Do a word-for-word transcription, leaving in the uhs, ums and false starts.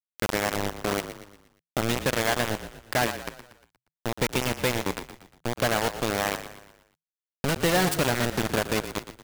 te regalan un poema. También te regalan un cáliz, un pequeño péndulo, un calabozo de aire. No te dan solamente un trapecio,